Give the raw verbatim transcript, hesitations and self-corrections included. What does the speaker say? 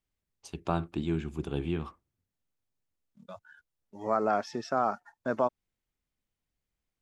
C'est pas un pays où je voudrais vivre. Voilà, c'est ça. Mais par